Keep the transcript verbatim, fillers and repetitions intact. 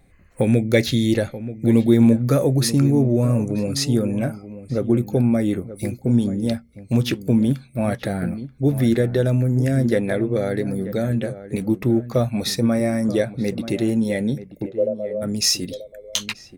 Omugga Kiyira guno gwe mugga ogusinga obuwanvu mu nsi yonna nga guliko mayiro enkumi nnya mu kikumi mu ataano. Guviira ddala mu nnyanja Nalubaale mu Uganda ne gutuuka mu ssemayanja Mediterranean ku lubalama lwa Misiri.